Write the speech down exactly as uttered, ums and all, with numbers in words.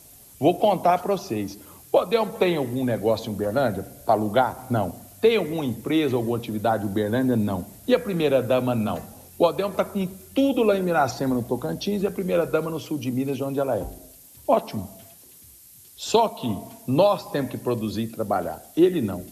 Vou contar para vocês. Podemos, tem algum negócio em Uberlândia para alugar? Não. Tem alguma empresa, alguma atividade em Uberlândia? Não. E a primeira-dama? Não. Podemos estar com tudo lá em Miracema, no Tocantins, e a primeira-dama no sul de Minas, de onde ela é. Ótimo. Só que nós temos que produzir e trabalhar. Ele não.